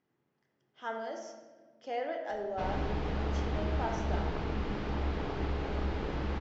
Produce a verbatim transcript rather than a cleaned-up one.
Hummus, carrot halwa, chicken pasta.